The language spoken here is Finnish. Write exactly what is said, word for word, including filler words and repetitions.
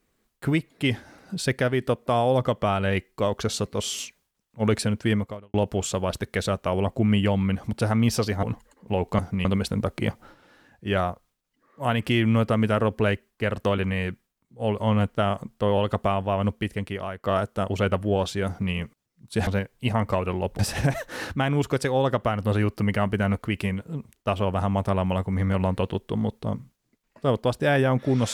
Quick, se kävi tota, olkapääleikkauksessa tuossa, oliko se nyt viime kauden lopussa vai sitten kesätauolla kummin jommin, mutta sehän missasi ihan loukkaantumisten takia. Ja ainakin noita, mitä Rob Blake kertoili, niin on, että toi olkapää on vaivannut pitkänkin aikaa, että useita vuosia, niin sehän on se ihan kauden loppu. Mä en usko, että se olkapää nyt on se juttu, mikä on pitänyt Quickin tasoa vähän matalammalla kuin mihin me ollaan totuttu, mutta toivottavasti äijä on kunnossa